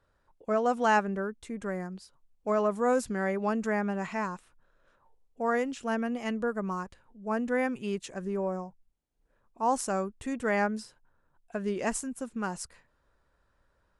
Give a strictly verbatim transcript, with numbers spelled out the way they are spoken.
oil of lavender, two drams, oil of rosemary, one dram and a half, orange, lemon, and bergamot, one dram each of the oil. Also, two drams of the essence of musk.